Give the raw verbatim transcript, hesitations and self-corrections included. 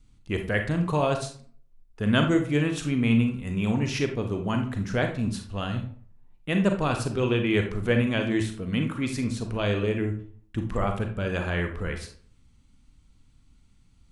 the effect on costs, the number of units remaining in the ownership of the one contracting supply, and the possibility of preventing others from increasing supply later to profit by the higher price.